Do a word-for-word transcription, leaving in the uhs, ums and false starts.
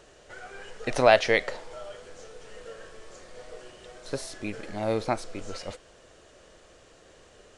It's electric. Is this speed? No, it's not speed boost.